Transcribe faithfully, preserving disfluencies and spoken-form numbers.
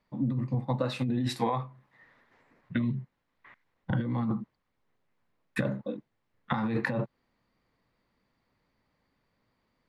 Une double confrontation de l'histoire. Vraiment, vraiment, quatre- avec quatre